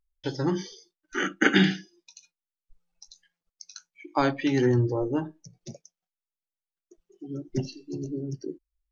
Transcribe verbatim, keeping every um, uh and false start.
Açalım. Şu I P girelim bu arada.